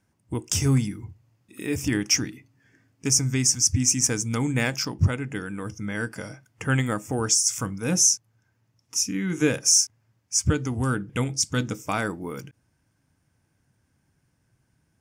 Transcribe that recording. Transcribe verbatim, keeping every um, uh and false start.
will kill you if you're a tree. This invasive species has no natural predator in North America, turning our forests from this to this. Spread the word, don't spread the firewood.